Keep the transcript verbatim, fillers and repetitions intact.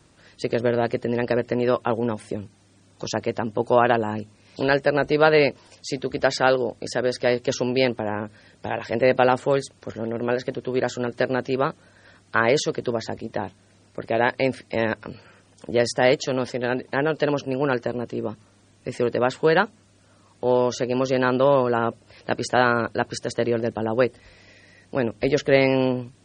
sí que es verdad que tendrían que haber tenido alguna opción, cosa que tampoco ahora la hay. Una alternativa de, si tú quitas algo y sabes que, hay, que es un bien para, para la gente de Palafolls, pues lo normal es que tú tuvieras una alternativa a eso que tú vas a quitar. Porque ahora en, eh, ya está hecho, ¿no? Es decir, ahora no tenemos ninguna alternativa. Es decir, o te vas fuera o seguimos llenando la, la, pista, la pista exterior del Palauet. Bueno, ellos creen